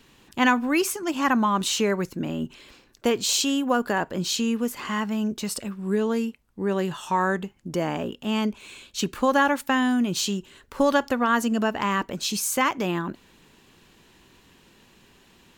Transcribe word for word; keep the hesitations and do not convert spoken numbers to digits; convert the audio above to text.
And I recently had a mom share with me that she woke up and she was having just a really, really hard day. And she pulled out her phone and she pulled up the Rising Above app and she sat down.